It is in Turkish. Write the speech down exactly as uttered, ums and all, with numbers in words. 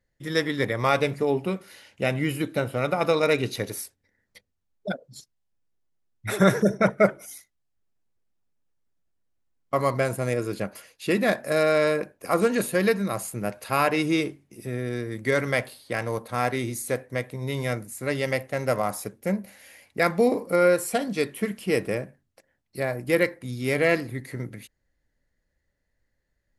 Gidilebilir ya. Madem ki oldu, yani yüzdükten sonra da adalara geçeriz. Ama ben sana yazacağım. Şeyde e, az önce söyledin aslında tarihi e, görmek, yani o tarihi hissetmenin yanı sıra yemekten de bahsettin. Yani bu e, sence Türkiye'de, yani gerek yerel hüküm